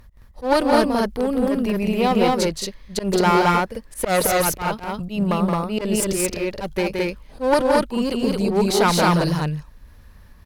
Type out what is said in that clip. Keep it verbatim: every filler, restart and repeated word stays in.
ਹੋਰ ਮਹੱਤਵਪੂਰਨ ਗਤੀਵਿਧੀਆਂ ਵਿੱਚ ਜੰਗਲਾਤ, ਸੈਰ ਸਪਾਟਾ, ਬੀਮਾ, ਰੀਅਲ estate ਅਤੇ ਹੋਰ ਹੋਰ ਕੁਟੀਰ ਉਦਯੋਗ ਸ਼ਾਮਲ ਹਨ।